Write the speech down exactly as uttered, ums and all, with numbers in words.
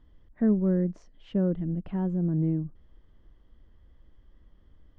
Her words showed him the chasm anew.